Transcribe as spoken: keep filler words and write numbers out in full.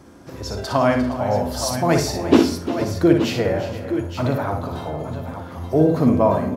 It's a time of spices, of good cheer, and of alcohol, all combined.